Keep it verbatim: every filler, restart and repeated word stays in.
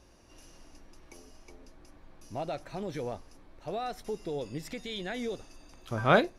まだ彼女はパワースポットを見つけていないようだ。はいはい。